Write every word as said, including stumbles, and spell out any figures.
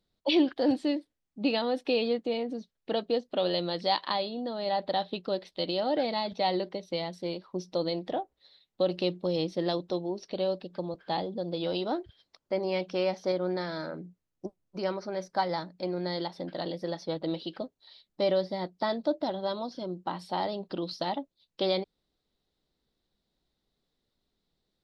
Entonces, digamos que ellos tienen sus propios problemas. Ya ahí no era tráfico exterior, era ya lo que se hace justo dentro, porque pues el autobús, creo que como tal, donde yo iba, tenía que hacer una, digamos, una escala en una de las centrales de la Ciudad de México, pero o sea, tanto tardamos en pasar, en cruzar, que ya